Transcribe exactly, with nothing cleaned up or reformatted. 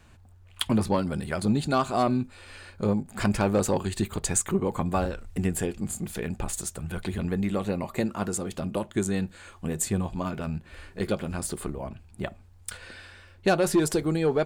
Und das wollen wir nicht. Also nicht nachahmen, äh, kann teilweise auch richtig grotesk rüberkommen, weil in den seltensten Fällen passt es dann wirklich. Und wenn die Leute dann noch kennen, ah, das habe ich dann dort gesehen und jetzt hier nochmal, dann, ich glaube, dann hast du verloren. Ja. Ja, das hier ist der Guneo Web